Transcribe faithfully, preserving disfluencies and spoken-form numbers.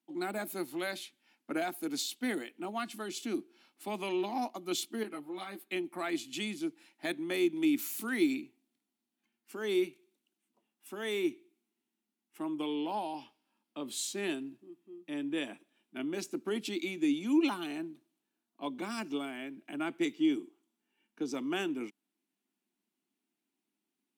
not after the flesh, but after the Spirit. Now watch verse two. For the law of the Spirit of life in Christ Jesus had made me free, free, free from the law of sin mm-hmm. and death. Now, Mister Preacher, either you lying or God lying, and I pick you, because Amanda's